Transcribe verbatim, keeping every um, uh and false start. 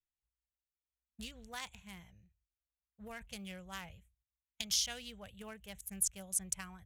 You let him work in your life and show you what your gifts and skills and talents